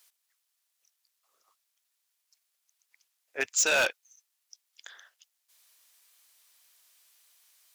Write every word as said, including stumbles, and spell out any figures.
It's uh